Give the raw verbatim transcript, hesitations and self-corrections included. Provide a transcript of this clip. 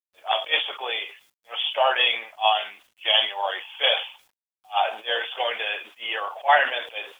uh, basically, you know, starting on January fifth, uh, there's going to be a requirement that